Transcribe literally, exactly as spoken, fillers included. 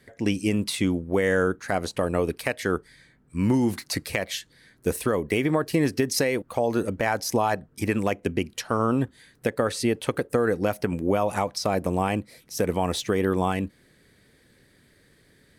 into where Travis d'Arnaud, the catcher, moved to catch the throw. Davey Martinez did say, called it a bad slide. He didn't like the big turn that Garcia took at third. It left him well outside the line instead of on a straighter line.